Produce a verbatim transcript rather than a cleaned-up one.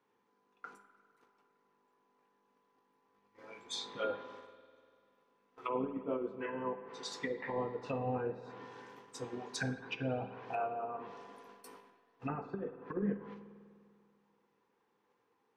Just, uh, and I'll leave those now just to get acclimatised to water temperature, um, and that's it. Brilliant.